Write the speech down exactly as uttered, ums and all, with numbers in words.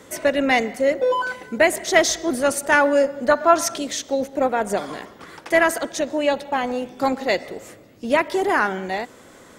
Eksperymenty bez przeszkód zostały do polskich szkół wprowadzone. Teraz oczekuję od Pani konkretów. Jakie realne